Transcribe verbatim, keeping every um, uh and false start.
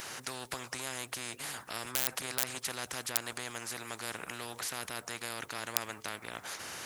दो पंक्तियां हैं कि मैं अकेला ही चला था जानिबे मंजिल, मगर लोग साथ आते गए और कारवां बनता गया।